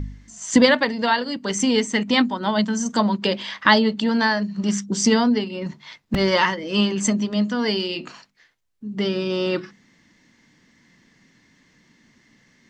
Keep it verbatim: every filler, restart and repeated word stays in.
se hubiera perdido algo y pues sí, es el tiempo, ¿no? Entonces como que hay aquí una discusión de, de ah, el sentimiento de, de